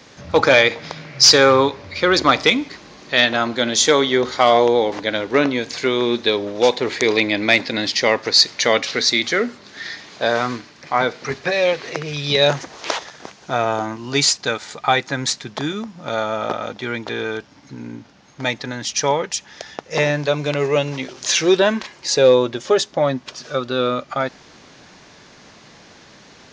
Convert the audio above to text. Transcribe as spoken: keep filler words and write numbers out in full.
Okay, so here is my thing, and I'm going to show you how, or I'm going to run you through the water filling and maintenance charge, charge procedure. Um, I've prepared a uh, uh, list of items to do uh, during the maintenance charge, and I'm going to run you through them. So the first point of the item